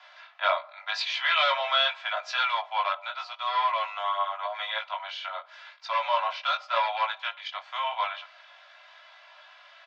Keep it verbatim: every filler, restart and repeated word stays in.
Ja, ein bisschen schwieriger Moment, finanziell auch war das nicht so doll und äh, da haben meine Eltern mich äh, zwar immer unterstützt, aber war nicht wirklich dafür, weil ich